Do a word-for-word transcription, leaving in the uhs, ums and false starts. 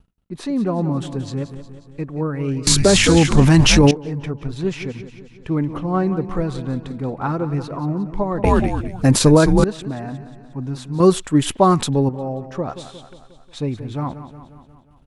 It seemed almost as if it were a special provincial interposition to incline the president to go out of his own party and select this man with this most responsible of all trusts, save his own.